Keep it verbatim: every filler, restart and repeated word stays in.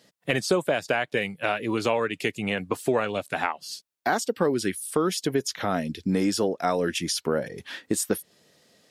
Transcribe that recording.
And it's so fast acting, uh, it was already kicking in before I left the house. Astepro is a first-of-its-kind nasal allergy spray. It's the